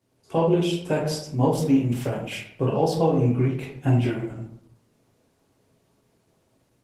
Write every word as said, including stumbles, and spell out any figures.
Published text mostly in French, but also in Greek and German.